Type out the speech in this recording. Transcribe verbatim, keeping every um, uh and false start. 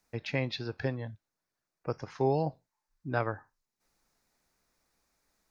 may change his opinion, but the fool, never.